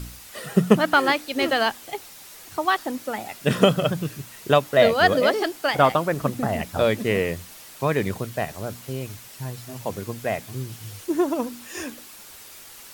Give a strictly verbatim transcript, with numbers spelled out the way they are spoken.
เมื่อตอนแรกคิดในใจละเขาว่าฉันแปลกเราแปลกหรือว่าหรือว่าฉันแปลกเราต้องเป็นคนแปลกครับโอเคเพราะเดี๋ยวนี้คนแปลกเขาแบบเท่งใช่ใช่ขอเป็นคนแปลกนี่